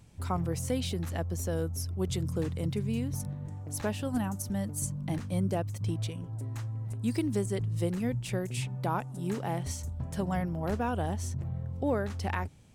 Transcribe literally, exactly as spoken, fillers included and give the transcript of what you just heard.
Conversations episodes, which include interviews, special announcements, and in-depth teaching. You can visit vineyard church dot U S to learn more about us or to act